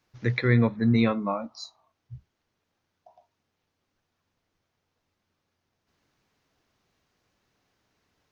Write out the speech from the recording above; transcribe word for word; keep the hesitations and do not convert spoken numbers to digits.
flickering of the neon lights.